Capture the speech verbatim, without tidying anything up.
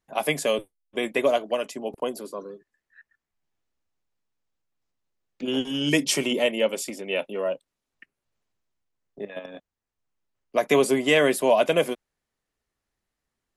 I think so. They they got like one or two more points or something. Literally any other season, yeah, you're right. Yeah, like there was a year as well. I don't know if it